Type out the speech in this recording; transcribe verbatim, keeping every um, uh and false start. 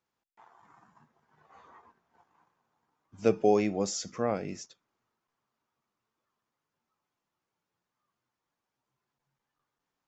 The boy was surprised.